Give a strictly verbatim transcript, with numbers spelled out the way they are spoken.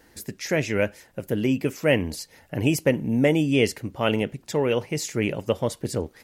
was the treasurer of the League of Friends, and he spent many years compiling a pictorial history of the hospital.